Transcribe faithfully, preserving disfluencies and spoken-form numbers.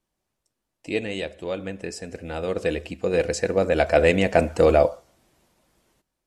Tiene y actualmente es entrenador del equipo de reserva de la Academia Cantolao.